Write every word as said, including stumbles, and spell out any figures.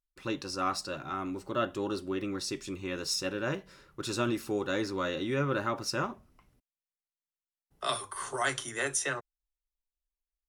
complete disaster. Um, we've got our daughter's wedding reception here this Saturday, which is only four days away. Are you able to help us out? Oh, crikey, that sounds